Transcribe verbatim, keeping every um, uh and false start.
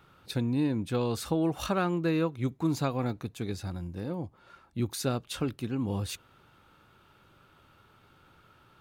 전님, 저 서울 화랑대역 육군사관학교 쪽에 사는데요. 육사 앞 철길을 멋있게